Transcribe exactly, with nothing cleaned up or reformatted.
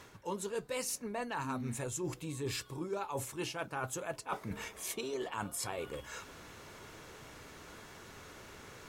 Unsere besten Männer haben versucht, diese Sprüher auf frischer Tat zu ertappen. Fehlanzeige.